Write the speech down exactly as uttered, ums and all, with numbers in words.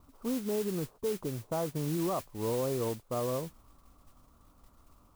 We've made a mistake in sizing you up, Roy, old fellow.